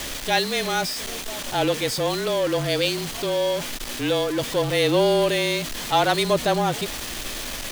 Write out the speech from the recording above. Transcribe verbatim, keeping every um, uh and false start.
calme más a lo que son lo, los eventos, lo, los corredores. Ahora mismo estamos aquí